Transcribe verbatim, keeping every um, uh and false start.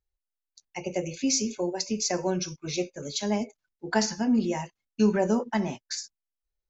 Aquest edifici fou bastit segons un projecte de xalet o casa familiar i obrador annex.